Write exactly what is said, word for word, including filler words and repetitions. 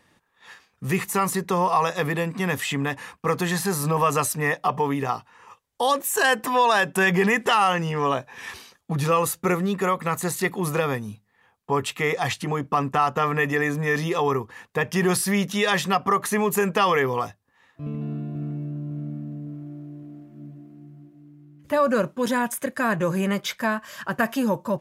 Vychcan si toho ale evidentně nevšimne, protože se znova zasměje a povídá: Ocet, vole, to je genitální, vole. Udělal z první krok na cestě k uzdravení. Počkej, až ti můj pan táta v neděli změří auru. Ta ti dosvítí až na Proximu Centauri, vole. Teodor pořád strká do hynečka a taky ho kopne